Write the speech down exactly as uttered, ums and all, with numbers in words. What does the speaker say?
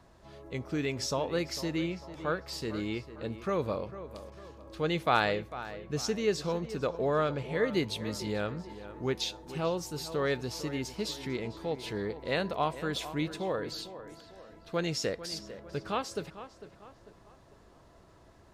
including Salt Lake City, Park City, and Provo. twenty-five. The city is home to the Orem Heritage Museum, which tells the story of the city's history and culture and offers free tours. twenty-six. The cost of